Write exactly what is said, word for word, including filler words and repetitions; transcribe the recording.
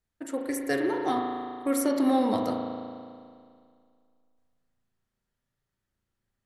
Çok isterim ama fırsatım olmadı.